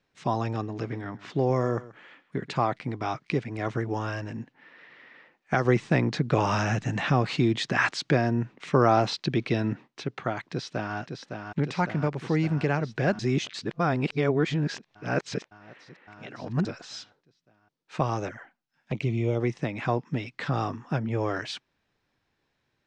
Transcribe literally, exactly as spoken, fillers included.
falling on the living room floor. We were talking about giving everyone and everything to God and how huge that's been for us to begin to practice that. Just that. We were talking about before you even get out of bed. That's it. You know, Father, I give you everything. Help me. Come. I'm yours.